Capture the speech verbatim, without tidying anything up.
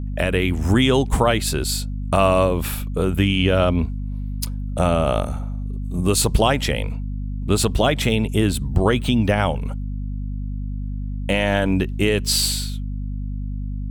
at a real crisis of the um, uh, the supply chain. The supply chain is breaking down, and it's